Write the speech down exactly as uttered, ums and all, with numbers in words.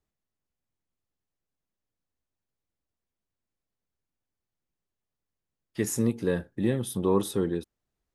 Kesinlikle. Biliyor musun? Doğru söylüyorsun.